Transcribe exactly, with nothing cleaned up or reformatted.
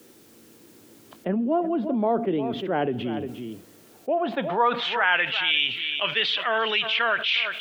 And what was the marketing strategy? What was the growth strategy of this early church